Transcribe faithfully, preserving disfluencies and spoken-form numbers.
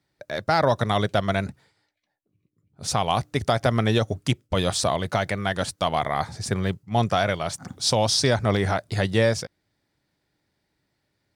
pääruokana oli tämmöinen salaatti tai tämmöinen joku kippo, jossa oli kaiken näköistä tavaraa. Siis siinä oli monta erilaista soossia, ne oli ihan, ihan jees.